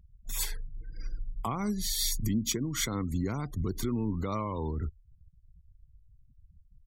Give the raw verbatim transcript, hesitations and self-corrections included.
Azi, din cenuș a înviat bătrânul Gaur.